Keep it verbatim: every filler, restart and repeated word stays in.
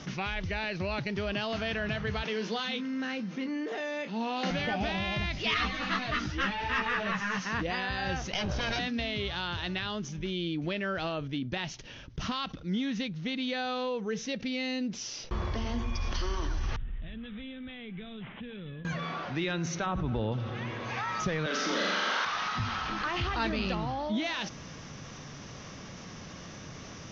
Five guys walk into an elevator and everybody was like, I've been hurt. Oh, they're back. Yes, yes, yes. And so then they uh, announced the winner of the Best Pop Music Video recipient. Best Pop. And the V M A goes to the unstoppable Taylor Swift. I had I your mean, doll. Yes.